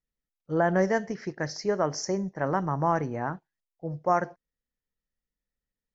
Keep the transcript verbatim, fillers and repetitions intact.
La no identificació del centre a la memòria comporta